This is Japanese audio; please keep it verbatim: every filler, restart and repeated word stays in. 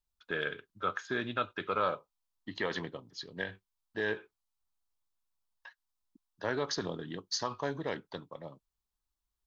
て、学生になってから行き始めたんですよね。で、大学生の間にさんかいぐらい行ったのかな。